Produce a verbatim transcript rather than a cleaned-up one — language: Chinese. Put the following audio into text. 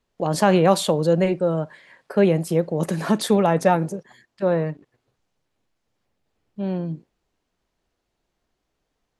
晚上也要守着那个科研结果，等它出来这样子，对。嗯。